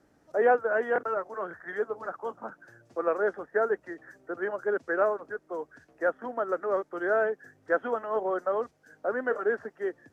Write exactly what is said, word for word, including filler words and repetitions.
Ahí andan, ahí andan algunos escribiendo algunas cosas por las redes sociales que tendríamos que haber esperado, ¿no es cierto?, que asuman las nuevas autoridades, que asuman el nuevo gobernador. A mí me parece que